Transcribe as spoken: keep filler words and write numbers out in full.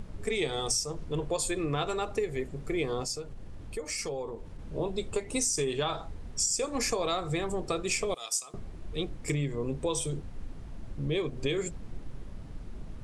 criança, eu não posso ver nada na T V com criança que eu choro, onde quer que seja. Se eu não chorar, vem a vontade de chorar, sabe? É incrível, não posso... Meu Deus...